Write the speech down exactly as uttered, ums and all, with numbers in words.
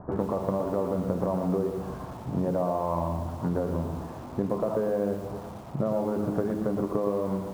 În cartonaș galben pentru amândoi era îndeajuns. Din păcate, nu am avut de suferit pentru că